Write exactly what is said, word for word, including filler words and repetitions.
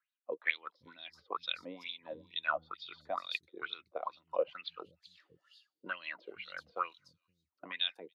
okay, what's next? What's that mean? And, you know, so it's just kind of like there's a thousand questions, but no answers, right? So, I mean, I think